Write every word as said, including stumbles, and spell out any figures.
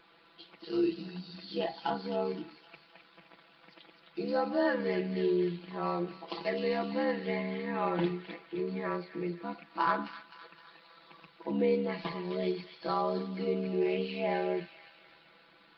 So yeah, um, jag behöver min hand, eller jag behöver hand, min hand, min pappa. Och mina föräldrar, Gunnar,